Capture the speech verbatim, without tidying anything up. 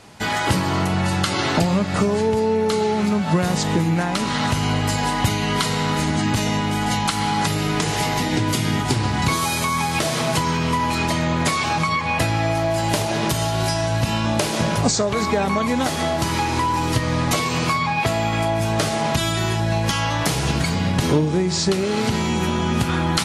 On a cold Nebraska night, I saw this guy Monday night. Oh, they say